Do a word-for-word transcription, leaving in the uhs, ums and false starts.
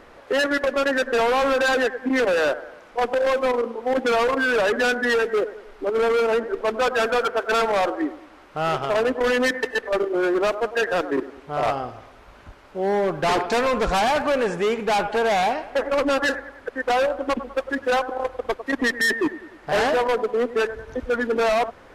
ਇਹ ਵੀ ਪਤਾ ਨਹੀਂ ਕਿ ਪਿਓਲਾ ਲੜਿਆ ਜਾਂ ਕੀ ਹੋਇਆ ਬਸ ਉਹ ਮੂੰਹ ਚਲਾਉ ਲੜਾਈ ਜਾਂਦੀ ਹੈ ਕਿ ਮਤਲਬ ਬੰਦਾ ਜਾਂਦਾ ਤਾਂ ਟੱਕਰਾਂ ਮਾਰਦੀ ਪਾਣੀ ਪੂਣੀ ਨਹੀਂ ਰੱਬ ਤੇ ਖਾਂਦੀ ਉਹ ਡਾਕਟਰ ਨੂੰ ਦਿਖਾਇਆ ਕੋਈ ਨਜ਼ਦੀਕ ਡਾਕਟਰ ਹੈ ਬੱਤੀ ਬੀਬੀ ਸੀ